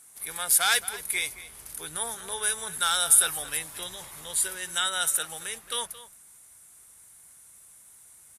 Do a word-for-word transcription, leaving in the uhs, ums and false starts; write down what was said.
¿Qué más hay? Porque pues no, no vemos nada hasta el momento, no, no se ve nada hasta el momento.